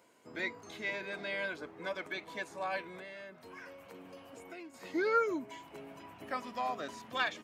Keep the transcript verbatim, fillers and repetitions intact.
Big kid in there. There's another big kid sliding in. This thing's huge. It comes with all this splash